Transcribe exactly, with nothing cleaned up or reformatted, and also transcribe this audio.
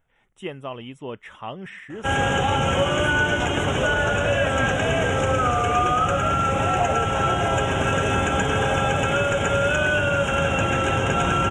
建造了一座长十四米。